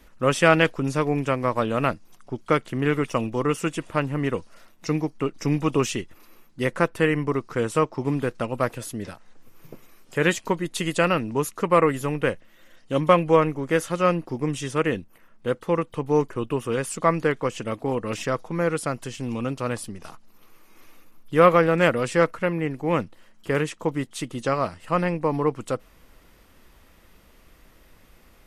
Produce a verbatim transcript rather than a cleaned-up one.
러시아 내 군사공장과 관련한 국가기밀 정보를 수집한 혐의로 중국 도, 중부 도시 예카테린부르크에서 구금됐다고 밝혔습니다. 게르시코비치 기자는 모스크바로 이송돼 연방보안국의 사전 구금시설인 레포르토보 교도소에 수감될 것이라고 러시아 코메르산트 신문은 전했습니다. 이와 관련해 러시아 크렘린궁은 게르시코비치 기자가 현행범으로 붙잡